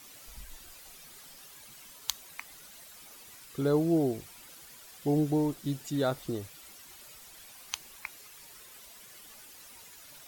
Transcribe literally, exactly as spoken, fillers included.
Klewo kpongbo iti afiɛn.